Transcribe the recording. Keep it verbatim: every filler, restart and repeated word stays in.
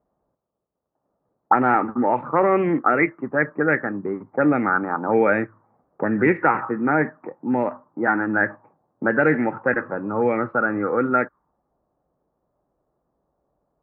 انا مؤخرا قريت كتاب كده كان بيتكلم عن يعني هو ايه، كان بيفتح في دماغك م... يعني انك مدارج مختلفة، ان هو مثلا يقول لك